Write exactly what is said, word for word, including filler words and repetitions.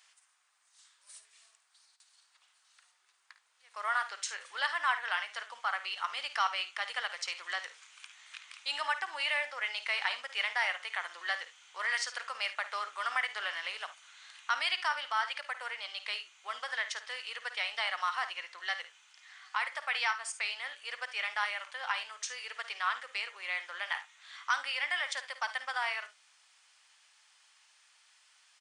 Corona தொற்று உலக நாடுகள் அனைத்திற்கும் பரவி அமெரிக்காவை கதிகலக செய்துள்ளது. இங்கு மட்டும் உயிரிழந்தோர் எண்ணிக்கை ஐம்பத்தி இரண்டாயிரத்தை கடந்துள்ளது. ஒரு லட்சத்திற்கும் மேற்பட்டோர் குணமடைந்துள்ள நிலையிலும் அமெரிக்காவில் பாதிக்கப்பட்டோரின் எண்ணிக்கை ஒன்பது லட்சத்து இருபத்தி ஐந்தாயிரமாக அதிகரித்துள்ளது. அடுத்தபடியாக ஸ்பெயினில் இருபத்தி இரண்டாயிரத்து ஐநூற்று இருபத்தி நான்கு பேர் உயிரிழந்துள்ளனர். அங்கு இரண்டு லட்சத்து பத்தொன்பதாயிரத்து